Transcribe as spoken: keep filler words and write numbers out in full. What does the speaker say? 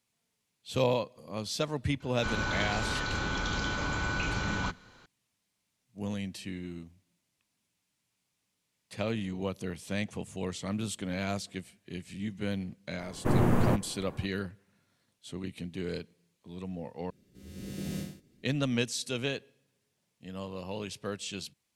So uh, several people have been asked, willing to tell you what they're thankful for. So I'm just going to ask if, if you've been asked to come sit up here so we can do it a little more. Or in the midst of it, you know, the Holy Spirit's just